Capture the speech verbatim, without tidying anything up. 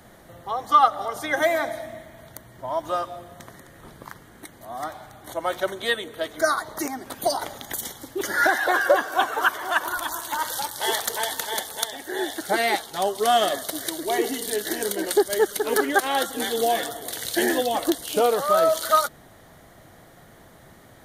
Palms up. I want to see your hands. Palms up. All right. Somebody come and get him. Take him. God damn it. Fuck. Pat, don't rub. The way he just hit him in the face. Open your eyes into the water. Into the water. Shutter face.